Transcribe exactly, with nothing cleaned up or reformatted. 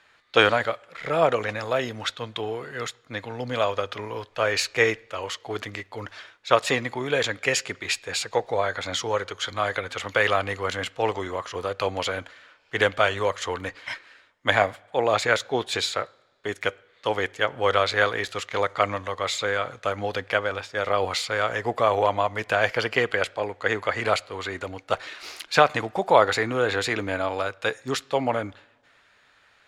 Toi on aika raadollinen laji, musta tuntuu just niin kuin lumilautailu tai skeittaus kuitenkin, kun sä oot siinä niin kuin yleisön keskipisteessä koko aika sen suorituksen aikana, että jos mä peilaan niin kuin esimerkiksi polkujuoksua tai tuommoiseen pidempään juoksuun, niin mehän ollaan siellä skutsissa pitkät tovit ja voidaan siellä istuskella kannonnokassa ja, tai muuten kävellä siellä rauhassa ja ei kukaan huomaa mitään. Ehkä se G P S-pallukka hiukan hidastuu siitä, mutta sä oot niin kuin koko aika siinä yleisön silmien alla, että just tommonen